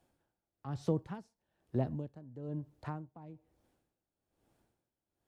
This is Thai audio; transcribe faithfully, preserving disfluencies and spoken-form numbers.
อาโซทัสและเมื่อท่านเดินทางไป